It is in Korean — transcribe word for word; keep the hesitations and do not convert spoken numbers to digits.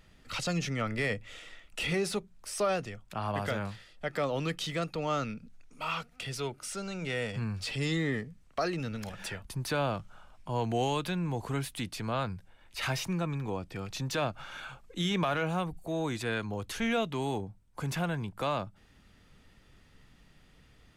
가장 중요한 게 계속 써야 돼요. 아 그러니까 맞아요. 약간 어느 기간 동안 막 계속 쓰는 게 음. 제일 빨리 느는 것 같아요. 진짜 어, 뭐든 뭐 그럴 수도 있지만 자신감인 것 같아요. 진짜 이 말을 하고 이제 뭐 틀려도 괜찮으니까